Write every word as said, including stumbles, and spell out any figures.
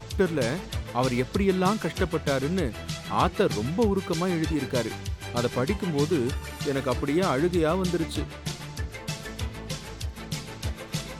சாப்டர்ல அவர் எப்படியெல்லாம் கஷ்டப்பட்டாருன்னு ஆத்தர் ரொம்ப உருக்கமா எழுதியிருக்காரு. அதை படிக்கும்போது எனக்கு அப்படியே அழுகையா வந்துருச்சு.